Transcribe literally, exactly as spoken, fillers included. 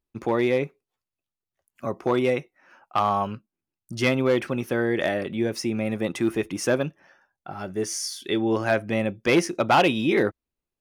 Poirier or Poirier. Um, January twenty-third at U F C Main Event two fifty-seven. Uh, this it will have been a basic about a year